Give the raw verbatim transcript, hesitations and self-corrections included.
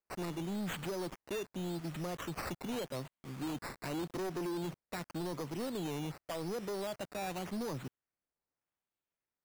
смогли сделать копии ведьмачьих секретов, ведь они пробыли у них так много времени, и вполне была такая возможность.